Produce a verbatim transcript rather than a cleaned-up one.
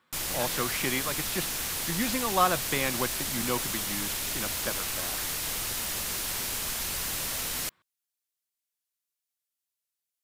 also shitty. Like, it's just, you're using a lot of bandwidth that you know could be used in a better fashion.